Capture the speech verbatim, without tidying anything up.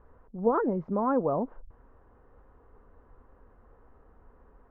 One is my wealth.